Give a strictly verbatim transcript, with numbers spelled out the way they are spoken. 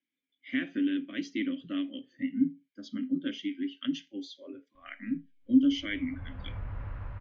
Häfele weist jedoch darauf hin, dass man unterschiedlich anspruchsvolle Fragen unterscheiden könnte.